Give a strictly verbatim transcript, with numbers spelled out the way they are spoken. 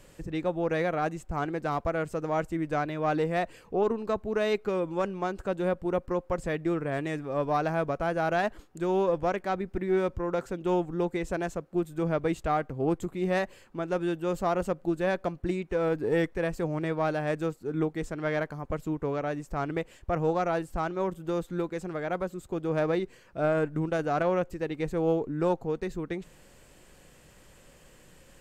Three का वो रहेगा राजस्थान में, जहां पर अरशद वारसी भी जाने वाले हैं और उनका पूरा एक वन मंथ का जो है पूरा प्रॉपर शेड्यूल रहने वाला है बताया जा रहा है। जो वर्क का भी प्री प्रोडक्शन जो लोकेशन है सब कुछ जो है भाई स्टार्ट हो चुकी है, मतलब जो, जो सारा सब कुछ है कंप्लीट एक तरह से होने वाला है। जो लोकेशन वगैरह कहाँ पर शूट होगा राजस्थान में, पर होगा राजस्थान में, और जो लोकेशन वगैरह बस उसको जो है भाई ढूंढा जा रहा है और अच्छी तरीके से वो लोग होते शूटिंग